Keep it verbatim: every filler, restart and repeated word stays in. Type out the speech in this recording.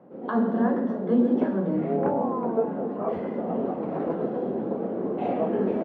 Антракт десять хвилин.